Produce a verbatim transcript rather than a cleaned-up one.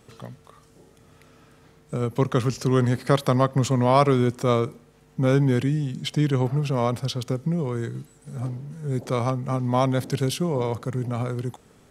Borgarfulltrúinn Kjartan Magnússon var auðvitað með mér í stýrihópnum sem vann þessa stefnu og ég, hann, veit að hann, hann man eftir þessu og okkar vinna hafi verið